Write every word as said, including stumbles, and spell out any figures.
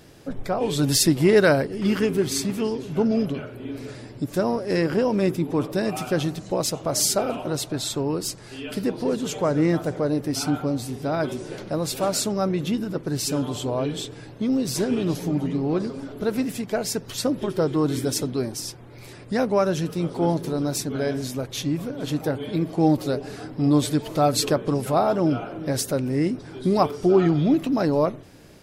A causa de cegueira irreversível do mundo. Então, é realmente importante que a gente possa passar para as pessoas que depois dos quarenta, quarenta e cinco anos de idade, elas façam a medida da pressão dos olhos e um exame no fundo do olho para verificar se são portadores dessa doença. E agora a gente encontra na Assembleia Legislativa, a gente encontra nos deputados que aprovaram esta lei um apoio muito maior